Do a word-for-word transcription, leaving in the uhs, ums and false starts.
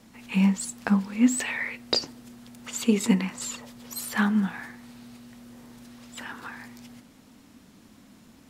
is a wizard. Season is summer. Summer.